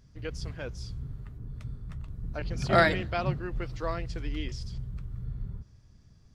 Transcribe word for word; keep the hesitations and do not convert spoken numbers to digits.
Get some hits. I can see All the right. main battle group withdrawing to the east.